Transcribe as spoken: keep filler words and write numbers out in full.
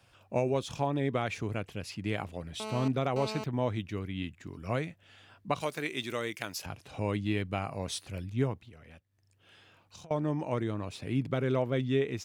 آوازخوان به شهرت رسیده افغانستان در اواسط ماه جاری جولای به خاطر اجرای کنسرت‌های به استرالیا بیاید. خانم آریانا سعید بر علاوه